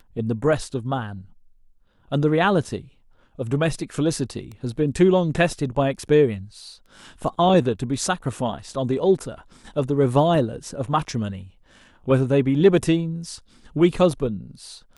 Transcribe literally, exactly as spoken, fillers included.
in the breast of man. And the reality of domestic felicity has been too long tested by experience for either to be sacrificed on the altar of the revilers of matrimony, whether they be libertines, weak husbands,